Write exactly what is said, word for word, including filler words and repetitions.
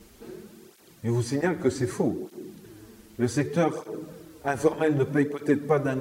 Je vous signale que c'est faux. Le secteur informel ne paye peut-être pas d'un